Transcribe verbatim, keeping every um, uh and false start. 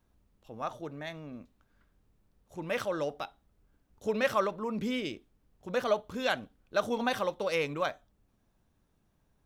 ผมว่าคุณแม่งคุณไม่เคารพอ่ะคุณไม่เคารพรุ่นพี่คุณไม่เคารพเพื่อนแล้วคุณก็ไม่เคารพตัวเองด้วย